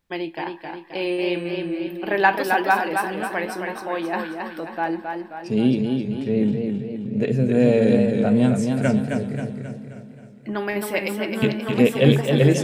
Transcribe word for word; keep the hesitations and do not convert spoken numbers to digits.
Marica, Marica eh, eh, eh, Relatos Salvajes, a mí me parece una joya total. Sí, increíble. De, ese es de Damián Cifrón. No me sé, ese, ese, no me sé.